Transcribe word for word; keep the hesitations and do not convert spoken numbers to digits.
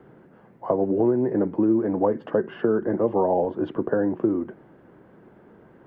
while a woman in a blue and white striped shirt and overalls is preparing food.